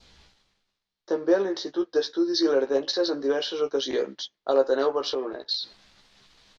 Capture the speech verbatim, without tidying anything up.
També a l'Institut d'Estudis Ilerdenses en diverses ocasions, a l'Ateneu Barcelonès.